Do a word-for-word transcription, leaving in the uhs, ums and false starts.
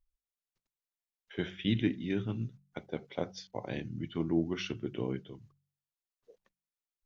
Für viele Iren hat der Platz vor allem mythologische Bedeutung.